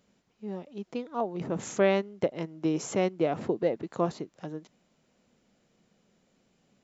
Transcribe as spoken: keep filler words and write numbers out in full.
you're eating out with a friend that and they send their food back because it doesn't